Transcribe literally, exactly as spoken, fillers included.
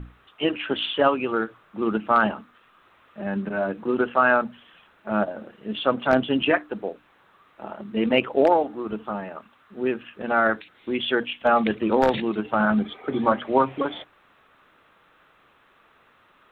intracellular glutathione. And uh, glutathione uh, is sometimes injectable. Uh, they make oral glutathione. We've, in our research, found that the oral glutathione is pretty much worthless.